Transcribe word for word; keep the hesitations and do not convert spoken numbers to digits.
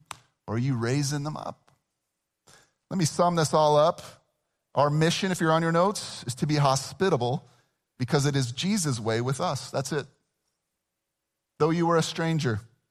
Or are you raising them up? Let me sum this all up. Our mission, if you're on your notes, is to be hospitable because it is Jesus' way with us. That's it. Though you were a stranger,